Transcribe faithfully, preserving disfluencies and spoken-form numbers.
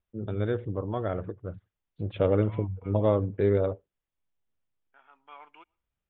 انا ليه في البرمجة على فكرة. انت شغالين في البرمجة بايه بقى؟